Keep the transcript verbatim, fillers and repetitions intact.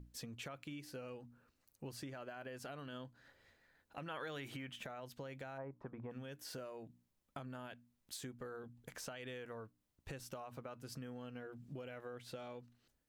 sing Chucky, so we'll see how that is. I don't know. I'm not really a huge Child's Play guy to begin with, so I'm not super excited or pissed off about this new one or whatever. So